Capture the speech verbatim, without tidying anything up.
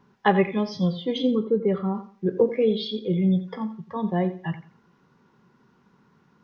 Avec l'ancien Sugimoto-dera, le Hokaichi est l'unique temple Tendai à